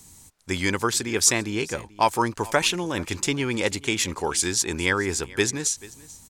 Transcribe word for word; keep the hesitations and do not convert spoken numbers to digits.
The University of San Diego, offering professional and continuing education courses in the areas of business,